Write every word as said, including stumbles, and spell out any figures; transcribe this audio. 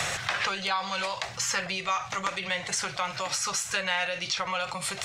togliamolo, serviva probabilmente soltanto a sostenere, diciamo, la confezione